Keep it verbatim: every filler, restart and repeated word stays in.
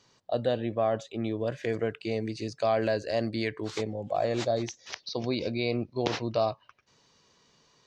other rewards in your favorite game, which is called as N B A two K Mobile, guys. So we again go to the